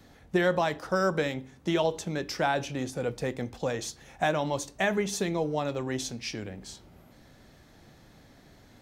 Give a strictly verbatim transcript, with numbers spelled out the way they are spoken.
thereby curbing the ultimate tragedies that have taken place at almost every single one of the recent shootings.